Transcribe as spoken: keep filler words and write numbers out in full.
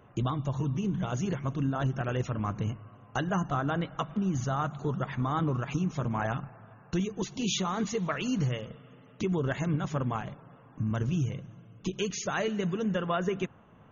इमाम फखरुद्दीन राजी रहमतुल्लाहि तआला अलैह फरमाते हैं, अल्लाह ताला ने अपनी जात को रहमान और रहीम फरमाया तो ये उसकी शान से बईद है कि वो रहम न फरमाए। मरवी है कि एक साइल ने बुलंद दरवाजे के